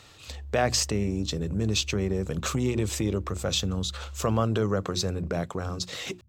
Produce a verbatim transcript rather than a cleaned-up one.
backstage and administrative and creative theater professionals from underrepresented backgrounds.